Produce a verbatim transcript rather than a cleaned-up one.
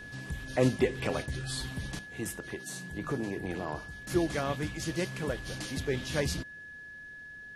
and debt collectors. Here's the pits. You couldn't get any lower. Phil Garvey is a debt collector. He's been chasing...